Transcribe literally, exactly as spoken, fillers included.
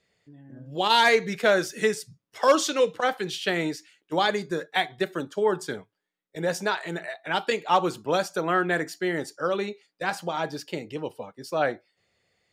Yeah. Why? Because his personal preference changed. Do I need to act different towards him? And that's not, and, and I think I was blessed to learn that experience early. That's why I just can't give a fuck. It's like,